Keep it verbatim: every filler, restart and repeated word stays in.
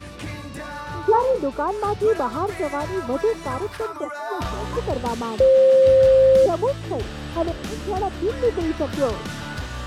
જ્યારે દુકાનમાંથી બહાર જવાની વધુ કાર્યક્ષમ પ્રક્રિયા શરૂ કરવામાં આવી, પ્રમુખ થઈ અને ઝડપથી નીકળી શક્યો.